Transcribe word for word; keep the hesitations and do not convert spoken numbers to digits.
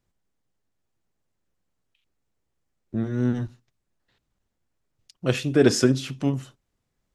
Hum, acho interessante, tipo.